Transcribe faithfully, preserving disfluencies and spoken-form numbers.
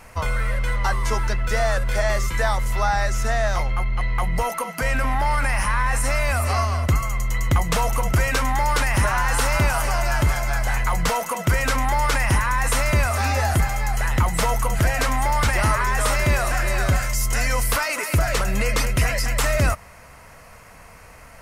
I took a dab, passed out, fly as hell. I, I, I woke up in the morning, high as hell. Uh, I woke up in the morning, high as hell. I woke up in the morning, high as hell. I woke up in the morning, high as hell. Still faded, my nigga, can't you tell?